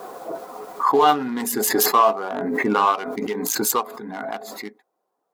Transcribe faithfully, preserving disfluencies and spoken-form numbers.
Juan misses his father and Pilar begins to soften her attitude.